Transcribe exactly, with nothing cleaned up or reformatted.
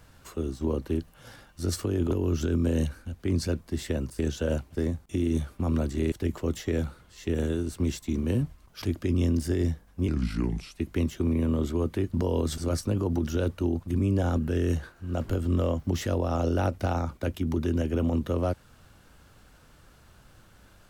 złotych. Ze swojego łożymy pięćset tysięcy i mam nadzieję, w tej kwocie się zmieścimy. Z tych pieniędzy nie wziąć tych pięciu milionów złotych, bo z własnego budżetu gmina by na pewno musiała lata taki budynek remontować.